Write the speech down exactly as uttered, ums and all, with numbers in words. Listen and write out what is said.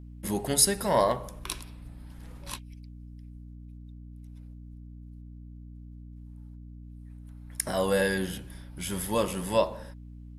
Niveau conséquent, hein. Ah ouais, je, je vois, je vois.